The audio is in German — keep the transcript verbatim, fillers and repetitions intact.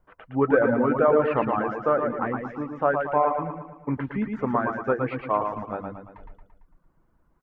wurde er moldauischer Meister im Einzelzeitfahren und Vizemeister im Straßenrennen.